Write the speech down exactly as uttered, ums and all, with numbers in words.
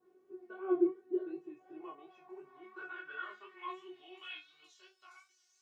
Sabe? E além de ser extremamente bonita, né, velho? Olha só que mouse bom, né? Do meu setup.